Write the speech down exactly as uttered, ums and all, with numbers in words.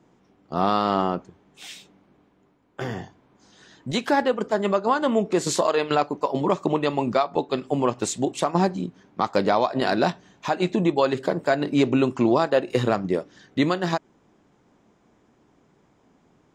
Ah, tu. Jika ada bertanya bagaimana mungkin seseorang yang melakukan umrah kemudian menggabungkan umrah tersebut bersama haji, maka jawabnya adalah hal itu dibolehkan kerana ia belum keluar dari ihram dia. Di mana